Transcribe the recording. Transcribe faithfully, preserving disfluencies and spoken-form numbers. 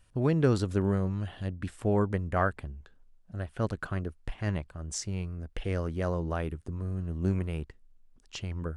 The windows of the room had before been darkened, and I felt a kind of panic on seeing the pale yellow light of the moon illuminate the chamber.